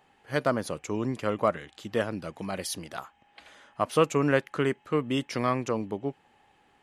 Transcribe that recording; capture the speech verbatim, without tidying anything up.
회담에서 좋은 결과를 기대한다고 말했습니다. 앞서 존 래틀리프 미 중앙정보국